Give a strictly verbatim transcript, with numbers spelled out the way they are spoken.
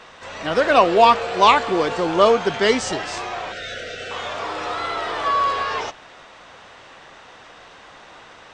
Now they're going to walk Lockwood to load the bases.